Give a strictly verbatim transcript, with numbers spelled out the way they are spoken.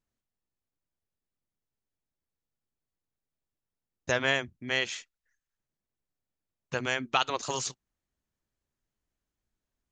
تمام ماشي. تمام بعد ما تخلص.